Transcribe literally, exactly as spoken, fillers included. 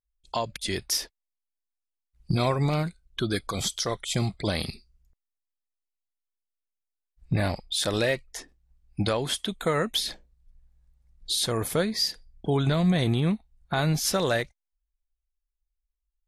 object, normal to the construction plane. Now select those two curves, surface, pull-down menu, and select